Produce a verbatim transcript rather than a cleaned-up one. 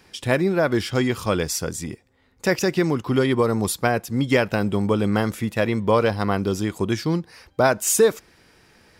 ترین روش‌های خالص‌سازیه. تک تک مولکولای بار مثبت میگردن دنبال منفی ترین بار هم اندازه خودشون، بعد صفر